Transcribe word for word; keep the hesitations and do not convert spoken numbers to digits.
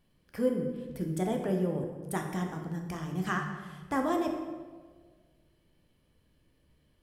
ขึ้นถึงจะได้ประโยชน์จากการออกกำลังกายนะคะแต่ว่าใน